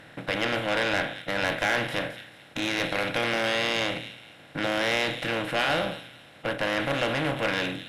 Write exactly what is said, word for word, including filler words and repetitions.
desempeñe mejor en la, en la cancha y de pronto no he, no he triunfado, pues también por lo mismo, por el,